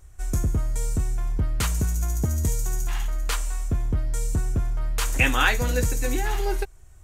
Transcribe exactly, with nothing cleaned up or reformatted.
Am I going to listen to them? Yeah, I'm going to listen.